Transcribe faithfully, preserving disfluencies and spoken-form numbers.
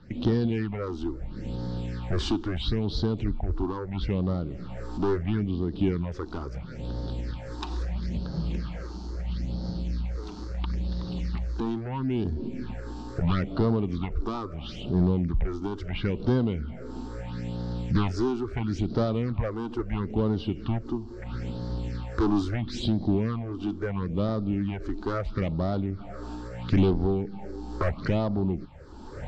Quênia e Brasil. Instituição Centro Cultural Missionário. Bem-vindos aqui à nossa casa. Em nome da Câmara dos Deputados, em nome do presidente Michel Temer, desejo felicitar amplamente o Bianconi Instituto pelos vinte e cinco anos de denodado e eficaz trabalho que levou a cabo no